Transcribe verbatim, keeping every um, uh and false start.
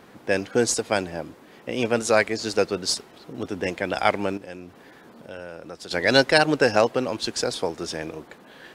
ten gunste van hem. En een van de zaken is dus dat we dus moeten denken aan de armen en uh, dat soort zaken. En elkaar moeten helpen om succesvol te zijn ook.